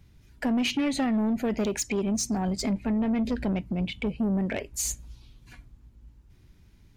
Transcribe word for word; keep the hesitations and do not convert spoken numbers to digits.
Commissioners are known for their experience, knowledge, and fundamental commitment to human rights.